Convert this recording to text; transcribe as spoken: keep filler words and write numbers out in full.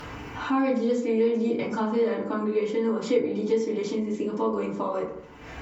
How religious leaders lead and counsel their congregations will shape religious relations in Singapore going forward.